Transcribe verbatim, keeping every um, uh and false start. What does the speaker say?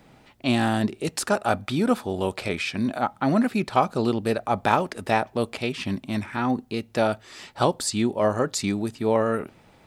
and it's got a beautiful location. Uh, I wonder if you talk a little bit about that location and how it uh, helps you or hurts you with your